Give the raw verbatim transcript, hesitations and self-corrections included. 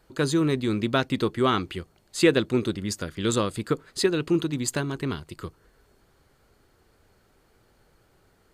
occasione di un dibattito più ampio, sia dal punto di vista filosofico, sia dal punto di vista matematico.